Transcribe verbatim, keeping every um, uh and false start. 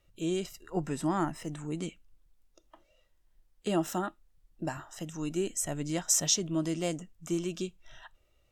et au besoin, faites-vous aider. Et enfin, bah, faites-vous aider, ça veut dire sachez demander de l'aide, déléguer.